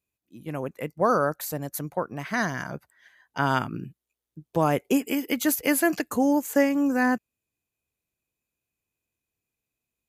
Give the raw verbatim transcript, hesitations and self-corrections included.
you know, it, it works and it's important to have. Um, but it, it, it just isn't the cool thing that